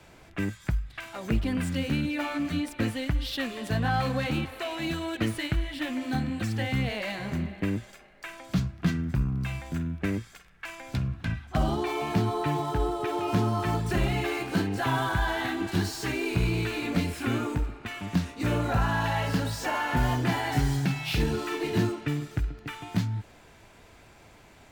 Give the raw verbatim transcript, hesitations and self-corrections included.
We can stay on these positions and I'll wait for your decision, understand? Oh, take the time to see me through. Your eyes of sadness, shoo-be-doo.